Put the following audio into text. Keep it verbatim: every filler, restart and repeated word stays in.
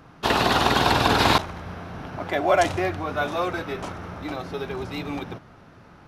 Okay, what I did was I loaded it, you know, so that it was even with the